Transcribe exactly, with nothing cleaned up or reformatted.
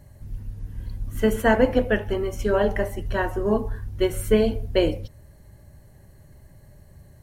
Se sabe que perteneció al cacicazgo de Cpch.